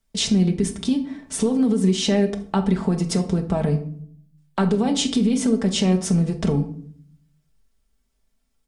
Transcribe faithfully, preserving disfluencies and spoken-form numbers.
Цветочные лепестки словно возвещают о приходе теплой поры. Одуванчики весело качаются на ветру.